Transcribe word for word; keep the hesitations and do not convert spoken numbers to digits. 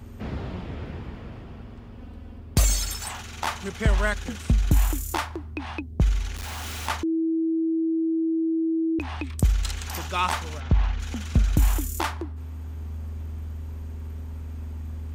Repair records. The gospel rap.